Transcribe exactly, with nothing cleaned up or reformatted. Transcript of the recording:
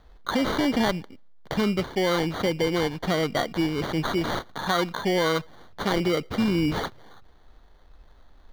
Christians had come before and said they wanted to tell about Jesus, and she's hardcore trying to appease